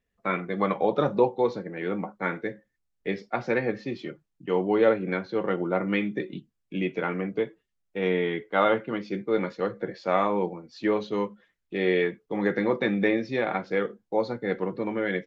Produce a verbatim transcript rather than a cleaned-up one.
bastante. Bueno, otras dos cosas que me ayudan bastante es hacer ejercicio. Yo voy al gimnasio regularmente y literalmente eh, cada vez que me siento demasiado estresado o ansioso, que como que tengo tendencia a hacer cosas que de pronto no me benefician